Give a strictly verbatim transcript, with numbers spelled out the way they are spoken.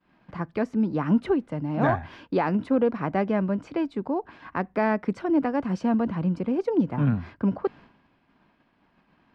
닦였으면 양초 있잖아요. 네. 양초를 바닥에 한번 칠해주고 아까 그 천에다가 다시 한번 다림질을 해줍니다. 음. 그럼 코